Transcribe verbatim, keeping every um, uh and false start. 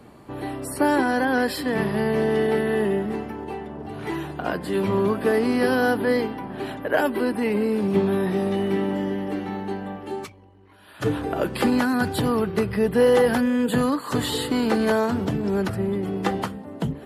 सारा शहर आज हो गई आवे रब दी महर, अखियां चो डिगदे हंजू खुशियां दे।